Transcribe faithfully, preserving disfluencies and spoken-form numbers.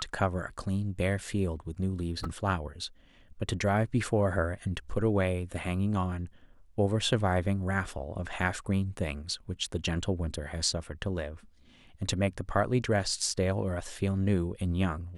to cover a clean, bare field with new leaves and flowers, but to drive before her and to put away the hanging-on, over-surviving raffle of half-green things which the gentle winter has suffered to live, and to make the partly dressed stale earth feel new and young